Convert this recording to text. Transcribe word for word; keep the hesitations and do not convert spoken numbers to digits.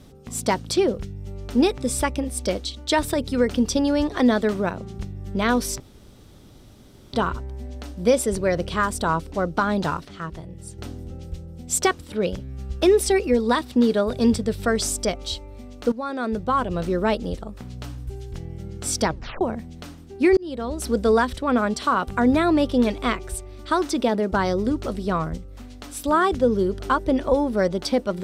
Step two. Knit the second stitch just like you were continuing another row. Now stop. This is where the cast off or bind off happens. Step three. Insert your left needle into the first stitch, the one on the bottom of your right needle. Step four. Your needles with the left one on top are now making an X held together by a loop of yarn. Slide the loop up and over the tip of the